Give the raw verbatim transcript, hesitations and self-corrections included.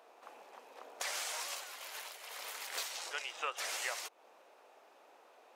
跟你社群一样。